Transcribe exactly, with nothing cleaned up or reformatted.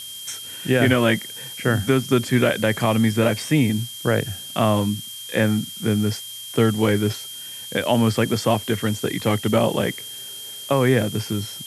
Yeah. You know, like sure. those are the two di- dichotomies that I've seen. Right. Um, and then this third way, this almost like the soft difference that you talked about, like, oh yeah, this is